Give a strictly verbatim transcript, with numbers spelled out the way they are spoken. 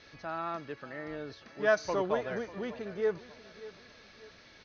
Time, different areas. Yes, so we, we, we can give